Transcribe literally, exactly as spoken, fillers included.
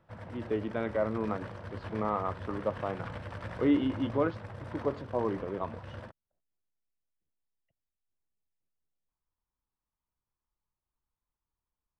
y te quitan el carnet en un año. Es una absoluta faena. Oye, ¿y, y cuál es tu coche favorito, digamos?